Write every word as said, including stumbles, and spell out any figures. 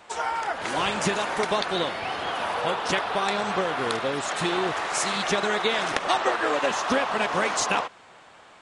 Lines it up for Buffalo. Poke check by Umberger. Those two see each other again. Umberger with a strip and a great stop.